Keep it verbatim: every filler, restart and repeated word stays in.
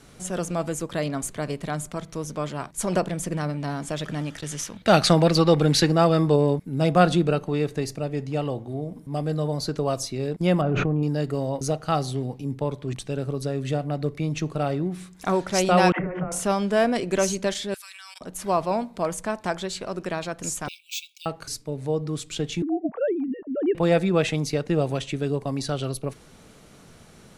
Rozmowy z Ukrainą w sprawie transportu zboża są dobrym sygnałem na zażegnanie kryzysu? Tak, są bardzo dobrym sygnałem, bo najbardziej brakuje w tej sprawie dialogu. Mamy nową sytuację. Nie ma już unijnego zakazu importu czterech rodzajów ziarna do pięciu krajów. A Ukraina Stało... sądem i grozi też wojną cłową. Polska także się odgraża tym samym. Tak, z powodu sprzeciwu Ukrainy pojawiła się inicjatywa właściwego komisarza do spraw